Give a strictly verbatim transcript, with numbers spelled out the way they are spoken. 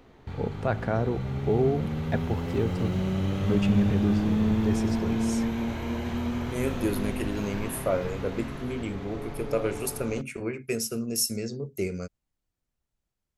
Ou tá caro, ou é porque eu tô... meu dinheiro reduzido. Um desses dois. Meu Deus, meu querido, nem me fala. Ainda bem que tu me ligou, porque eu tava justamente hoje pensando nesse mesmo tema.